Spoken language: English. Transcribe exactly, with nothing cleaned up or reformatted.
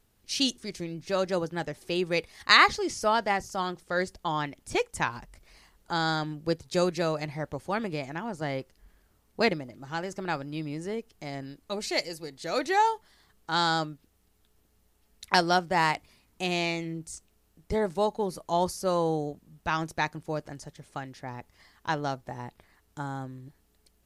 Cheat featuring JoJo was another favorite. I actually saw that song first on TikTok um, with JoJo and her performing it. And I was like, wait a minute, Mahalia's coming out with new music. And oh shit, it's with JoJo? Um, I love that. And their vocals also bounce back and forth on such a fun track. I love that. Um,